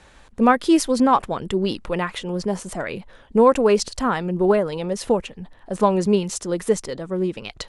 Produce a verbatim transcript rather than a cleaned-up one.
The Marquise was not one to weep when action was necessary, nor to waste time in bewailing a misfortune, as long as means still existed of relieving it.